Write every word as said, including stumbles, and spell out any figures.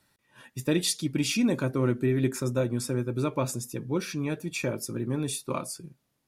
Исторические причины, которые привели к созданию Совета Безопасности, больше не отвечают современной ситуации.